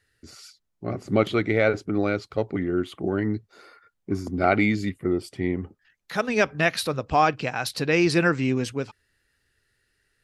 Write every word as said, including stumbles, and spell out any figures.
Well, it's much like it has been the last couple of years. Scoring is not easy for this team. Coming up next on the podcast, today's interview is with